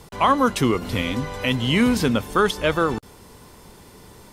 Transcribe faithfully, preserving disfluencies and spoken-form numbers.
Armor to obtain and use in the first ever